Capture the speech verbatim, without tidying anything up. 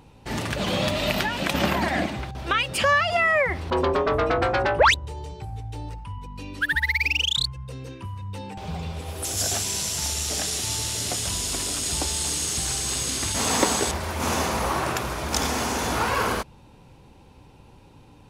My tire!